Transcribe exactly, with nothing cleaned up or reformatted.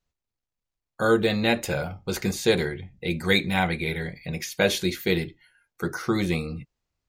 Urdaneta was considered a great navigator and especially fitted for cruising